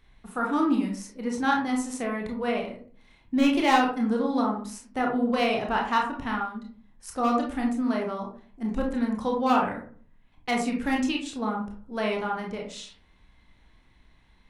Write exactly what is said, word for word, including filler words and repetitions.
For home use, it is not necessary to weigh it. Make it out in little lumps that will weigh about half a pound, scald the print and ladle, and put them in cold water. As you print each lump, lay it on a dish.